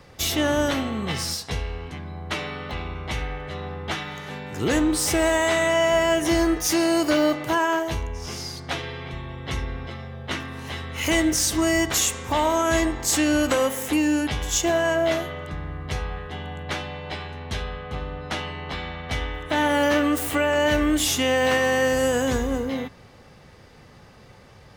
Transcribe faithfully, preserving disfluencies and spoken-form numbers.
Glimpses into the past, hints which point to the future, and friendship.